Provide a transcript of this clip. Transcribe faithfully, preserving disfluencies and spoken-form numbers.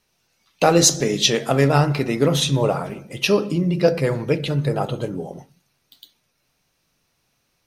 Tale specie aveva anche dei grossi molari e ciò indica che è un vecchio antenato dell'uomo.